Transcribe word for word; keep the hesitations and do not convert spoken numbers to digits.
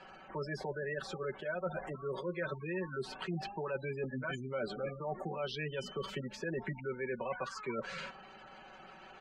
poser son derrière sur le cadre et de regarder le sprint pour la deuxième image, d'encourager Jasper Philipsen et puis de lever les bras parce que